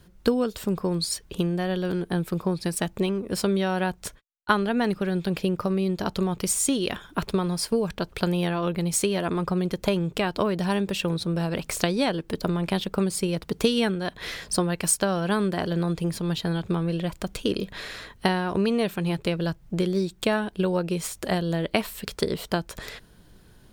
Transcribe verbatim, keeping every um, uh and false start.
dolt funktionshinder eller en funktionsnedsättning som gör att andra människor runt omkring kommer ju inte automatiskt se att man har svårt att planera och organisera. Man kommer inte tänka att oj, det här är en person som behöver extra hjälp, utan man kanske kommer se ett beteende som verkar störande eller någonting som man känner att man vill rätta till. Eh, och min erfarenhet är väl att det är lika logiskt eller effektivt att